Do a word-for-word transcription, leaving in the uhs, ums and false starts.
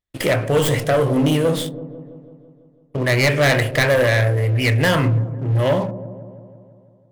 que apoya a Estados Unidos una guerra a la escala de, de Vietnam, ¿no?